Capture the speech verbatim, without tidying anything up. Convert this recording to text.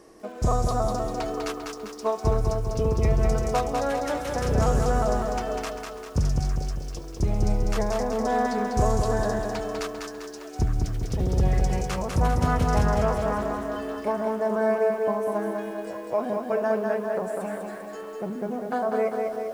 Caramba mariposa, coge por la mariposa, abre